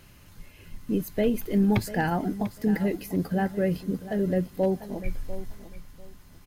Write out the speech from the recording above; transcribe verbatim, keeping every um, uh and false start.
He is based in Moscow and often coaches in collaboration with Oleg Volkov.